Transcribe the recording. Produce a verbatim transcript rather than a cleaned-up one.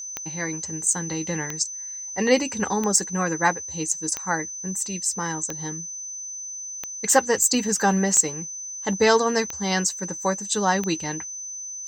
Harrington's Sunday dinners, and Eddie can almost ignore the rabbit pace of his heart when Steve smiles at him. Except that Steve has gone missing, had bailed on their plans for the fourth of July weekend,